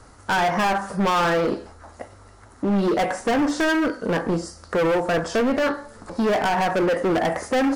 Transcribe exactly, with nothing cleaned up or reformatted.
I have my Wii extension. Let me go over and show you that. Here I have a little extension.